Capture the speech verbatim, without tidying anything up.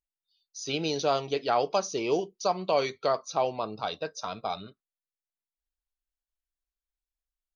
市面上亦有不少針對腳臭問題的產品。